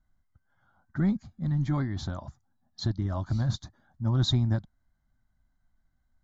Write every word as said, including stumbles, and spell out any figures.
"Drink and enjoy yourself," said the alchemist, noticing that